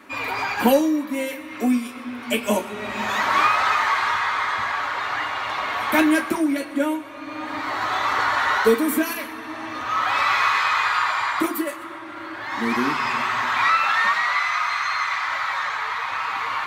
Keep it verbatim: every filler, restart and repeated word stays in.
Houge ui ếch ộp Căn nhà tu nhật nhau Tôi tôi sai Tôi chuyện Người đi